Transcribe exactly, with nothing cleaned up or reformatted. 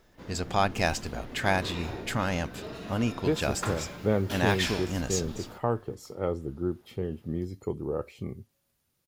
is a podcast about tragedy, triumph, unequal Jessica justice, then and actual innocence. The Carcass as the group changed musical direction